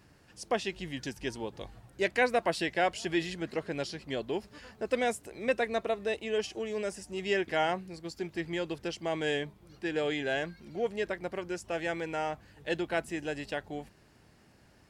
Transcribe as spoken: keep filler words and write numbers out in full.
Z pasieki wilczyckie złoto. Jak każda pasieka przywieźliśmy trochę naszych miodów, natomiast my tak naprawdę ilość uli u nas jest niewielka, w związku z tym tych miodów też mamy tyle o ile. Głównie tak naprawdę stawiamy na edukację dla dzieciaków.